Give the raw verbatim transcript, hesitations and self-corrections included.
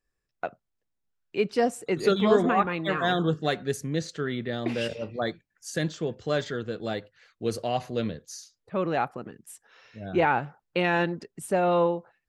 it just it, so it blows my mind now. Around with like this mystery down there of like sensual pleasure that like was off limits. Totally off limits. Yeah. yeah. And so